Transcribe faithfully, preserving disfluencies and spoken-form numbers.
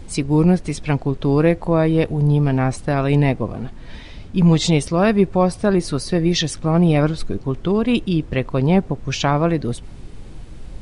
sigurnosti spram kulture koja je u njima nastajala i negovana. Imućniji slojevi postali su sve više skloni evropskoj kulturi i preko nje pokušavali da